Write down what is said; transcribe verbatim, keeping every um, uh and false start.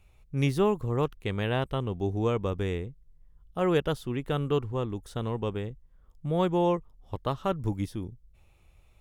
নিজৰ ঘৰত কেমেৰা এটা নবহুৱাৰ বাবে আৰু এটা চুৰিকাণ্ডত হোৱা লোকচানৰ বাবে মই বৰ হতাশাত ভুগিছোঁ।